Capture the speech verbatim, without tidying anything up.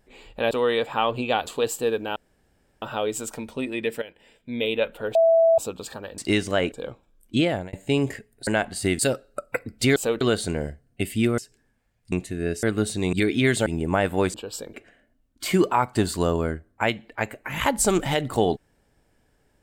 and a story of how he got twisted and now how he's this completely different made up person. Also just kind of is like, too. Yeah, and I think not to say so, dear so, listener, if you're listening to this, you're listening, your ears are you, my voice interesting, two octaves lower. I, I I had some head cold